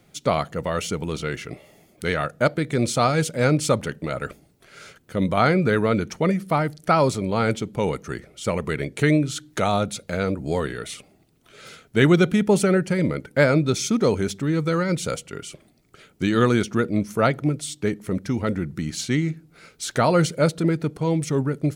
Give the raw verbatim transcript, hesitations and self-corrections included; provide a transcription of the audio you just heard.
stock of our civilization. They are epic in size and subject matter. Combined, they run to twenty-five thousand lines of poetry, celebrating kings, gods, and warriors. They were the people's entertainment and the pseudo-history of their ancestors. The earliest written fragments date from two hundred B C. Scholars estimate the poems were written